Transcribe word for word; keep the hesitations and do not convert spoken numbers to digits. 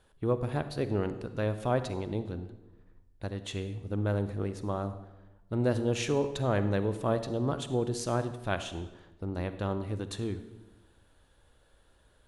You are perhaps ignorant that they are fighting in England, added she, with a melancholy smile, and that in a short time they will fight in a much more decided fashion than they have done hitherto.